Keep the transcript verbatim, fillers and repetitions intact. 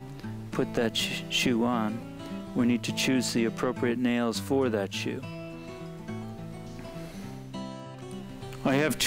put that sh shoe on, we need to choose the appropriate nails for that shoe. I have